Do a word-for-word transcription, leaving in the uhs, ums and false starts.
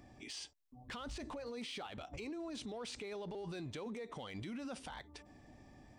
Consequently, Shiba Inu is more scalable than Dogecoin due to the fact